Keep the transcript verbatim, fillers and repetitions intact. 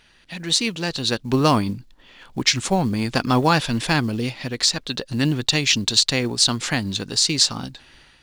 had received letters at Boulogne, which informed me that my wife and family had accepted an invitation to stay with some friends at the seaside.